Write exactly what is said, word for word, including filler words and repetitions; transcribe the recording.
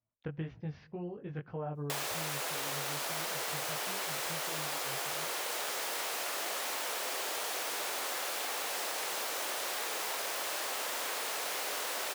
The business school is a collaboration with the University of Kentucky and Pennsylvania.